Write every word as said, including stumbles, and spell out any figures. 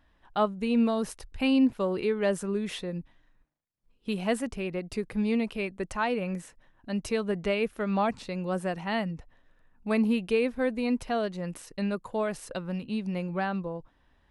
of the most painful irresolution. He hesitated to communicate the tidings until the day for marching was at hand, when he gave her the intelligence in the course of an evening ramble.